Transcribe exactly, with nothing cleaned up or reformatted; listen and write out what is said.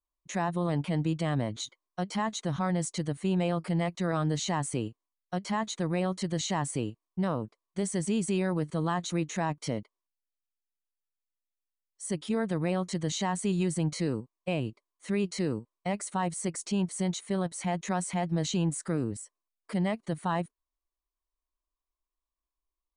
Travel and can be damaged. Attach the harness to the female connector on the chassis. Attach the rail to the chassis. Note, this is easier with the latch retracted. Secure the rail to the chassis using two eight three two by five sixteenths inch Phillips head truss head machine screws. Connect the five